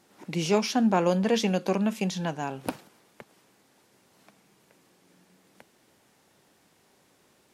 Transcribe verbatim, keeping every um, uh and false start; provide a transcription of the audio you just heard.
Dijous se'n va a Londres i no torna fins Nadal.